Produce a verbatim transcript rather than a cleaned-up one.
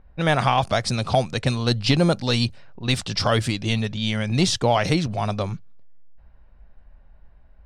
amount of halfbacks in the comp that can legitimately lift a trophy at the end of the year, and this guy, he's one of them.